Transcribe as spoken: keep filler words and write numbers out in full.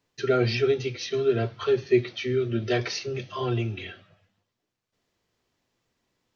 sous la juridiction de la préfecture de Daxing-Anling.